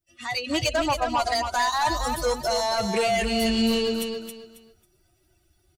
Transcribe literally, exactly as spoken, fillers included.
Hari ini kita mau pemotretan untuk uh, brand